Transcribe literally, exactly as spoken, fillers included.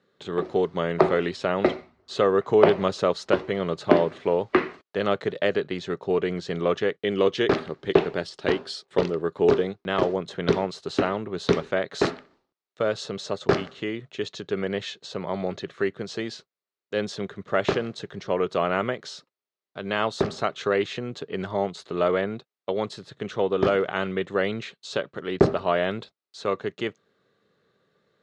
to record my own Foley sound. So I recorded myself stepping on a tiled floor. Then I could edit these recordings in Logic. In Logic, I picked the best takes from the recording. Now I want to enhance the sound with some effects. First, some subtle E Q, just to diminish some unwanted frequencies. Then some compression to control the dynamics. And now some saturation to enhance the low end. I wanted to control the low and mid range separately to the high end, so I could give